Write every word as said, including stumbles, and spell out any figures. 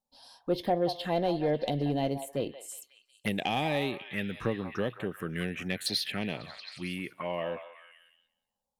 which covers China, Europe, and the United States. And I am the program director for New Energy Nexus China. We are